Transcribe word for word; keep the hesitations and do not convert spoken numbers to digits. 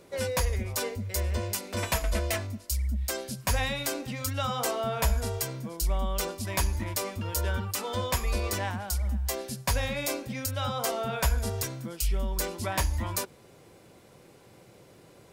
Thank you, Lord, for all the things that you have done for me now. Thank you, Lord, for showing right from